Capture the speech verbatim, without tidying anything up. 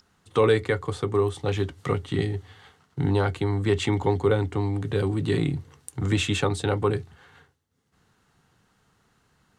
tolik, jako se budou snažit proti nějakým větším konkurentům, kde uvidějí vyšší šanci na body.